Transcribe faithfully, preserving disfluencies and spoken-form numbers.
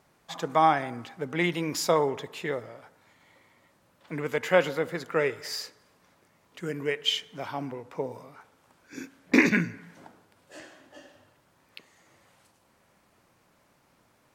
to bind, the bleeding soul to cure, and with the treasures of his grace to enrich the humble poor.